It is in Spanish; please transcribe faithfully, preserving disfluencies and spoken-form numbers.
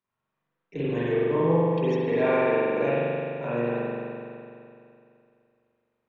El mayordomo, que esperaba en el umbral, adelante.